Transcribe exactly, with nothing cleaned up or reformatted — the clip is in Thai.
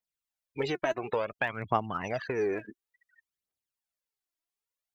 ไม่ใช่แปลตรงตัวนะแปลเป็นความหมายก็คือ